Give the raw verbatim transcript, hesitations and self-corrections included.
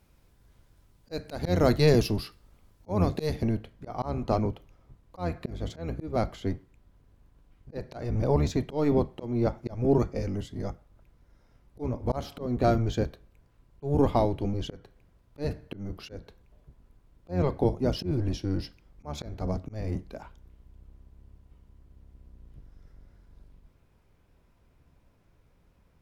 että Herra Jeesus on tehnyt ja antanut kaikkensa sen hyväksi, että emme olisi toivottomia ja murheellisia, kun vastoinkäymiset, turhautumiset, pettymykset, pelko ja syyllisyys masentavat meitä.